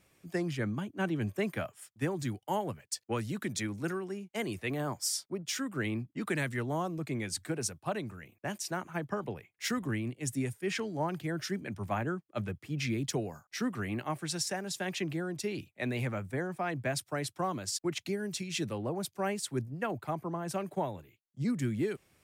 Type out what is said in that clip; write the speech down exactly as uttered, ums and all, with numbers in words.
Things you might not even think of. They'll do all of it, while you can do literally anything else. With TruGreen, you can have your lawn looking as good as a putting green. That's not hyperbole. TruGreen is the official lawn care treatment provider of the P G A Tour. TruGreen offers a satisfaction guarantee, and they have a verified best price promise, which guarantees you the lowest price with no compromise on quality. You do you.